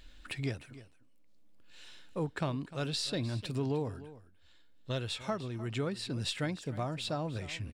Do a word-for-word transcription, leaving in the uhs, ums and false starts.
together. O come, let us sing unto the Lord. Let us heartily rejoice in the strength of our salvation.